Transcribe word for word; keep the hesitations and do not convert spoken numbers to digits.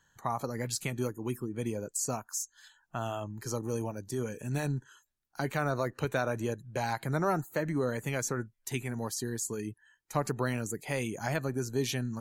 profit. Like I just can't do like a weekly video. That sucks. Um, cause I really want to do it. And then I kind of like put that idea back. And then around February, I think I started taking it more seriously. Talked to Brandon. I was like, hey, I have like this vision.